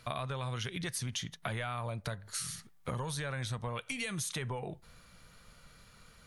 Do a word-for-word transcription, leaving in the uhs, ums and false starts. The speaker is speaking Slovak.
A Adela hovorí, že ide cvičiť. A ja len tak rozjarený som povedal, idem s tebou.